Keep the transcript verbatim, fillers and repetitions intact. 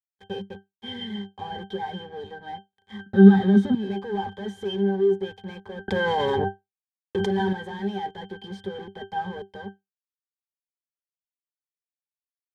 और क्या ही बोलूं मैं। व- वैसे मेरे को वापस सेम मूवीज देखने को तो इतना मजा नहीं आता क्योंकि स्टोरी पता हो तो।